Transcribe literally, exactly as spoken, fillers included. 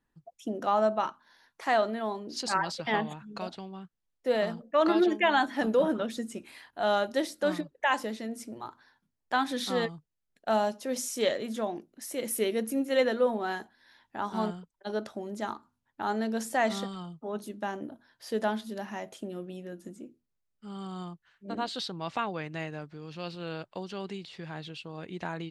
挺高的吧。他有那种答是什么时候啊？辩什么的。高中吗？对，嗯，高中真的干高中。了很多很多事情，呃，这是都是嗯大学申请嘛。当时是，嗯呃，就是写一种写写一个经济类的论文，然后拿嗯了个铜奖，然后那个赛事嗯我举办的，所以当时觉得还挺牛逼的自己。嗯，那它嗯。是什么范围内的？比如说是欧洲地区，还是说意大利